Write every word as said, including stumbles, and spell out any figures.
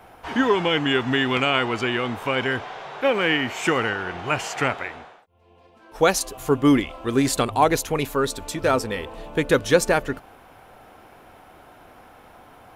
You remind me of me when I was a young fighter, only shorter and less strapping. Quest for Booty, released on August twenty-first of two thousand eight, picked up just after